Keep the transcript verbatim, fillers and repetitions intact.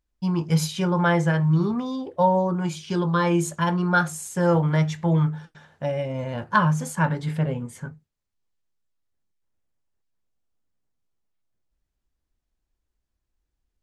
Anime- Estilo mais anime ou no estilo mais animação, né? Tipo um. é, Ah, você sabe a diferença.